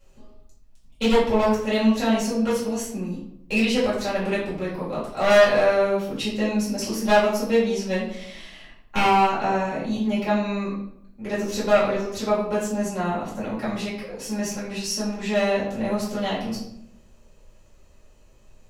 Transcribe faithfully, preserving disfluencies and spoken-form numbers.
i do polo, které mu třeba nejsou vůbec vlastní, i když je pak třeba nebude publikovat, ale uh, v určitém smyslu si dávat sobě výzvy a uh, jít někam, kde to, třeba, kde to třeba vůbec nezná. A v ten okamžik si myslím, že se může ten jeho styl nějakým